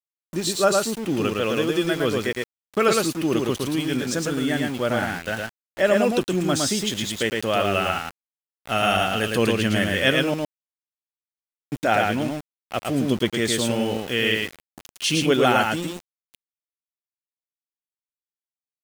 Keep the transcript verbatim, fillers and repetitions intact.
La struttura però, devo dire una cosa, che quella struttura costruita sempre negli anni quaranta era molto più massiccia rispetto alla, a, alle torri gemelle, erano un appunto perché sono eh, cinque lati